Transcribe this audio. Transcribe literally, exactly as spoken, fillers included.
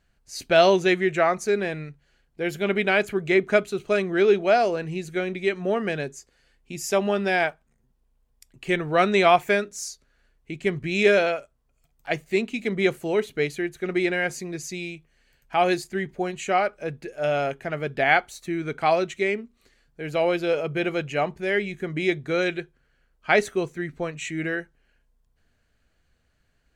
spell Xavier Johnson, and there's going to be nights where Gabe Cupps is playing really well and he's going to get more minutes. He's someone that can run the offense. He can be a, I think he can be a floor spacer. It's going to be interesting to see how his three-point shot uh, kind of adapts to the college game. There's always a, a bit of a jump there. You can be a good high school three-point shooter